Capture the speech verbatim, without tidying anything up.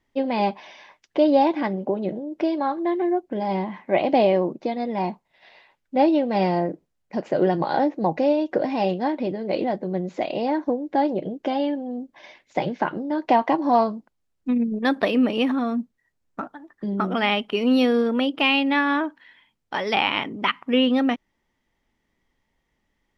Nhưng mà cái giá thành của những cái món đó nó rất là rẻ bèo, cho nên là nếu như mà thật sự là mở một cái cửa hàng á thì tôi nghĩ là tụi mình sẽ hướng tới những cái sản phẩm nó cao cấp hơn. Ừ, nó tỉ mỉ hơn, hoặc, hoặc Ừ. là kiểu như mấy cái nó gọi là đặt riêng á mà.